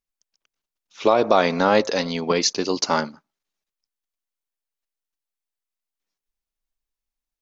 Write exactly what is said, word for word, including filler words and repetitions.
Fly by night and you waste little time.